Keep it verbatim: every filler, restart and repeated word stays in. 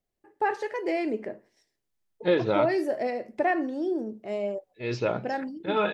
parte acadêmica. Uma Exato, coisa, é, para mim, é, para exato. mim, Eu,